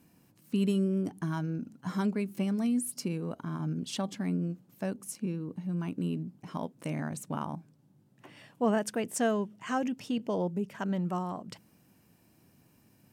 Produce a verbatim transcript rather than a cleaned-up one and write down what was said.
feeding um, hungry families to um, sheltering folks who, who might need help there as well. Well, that's great. So how do people become involved?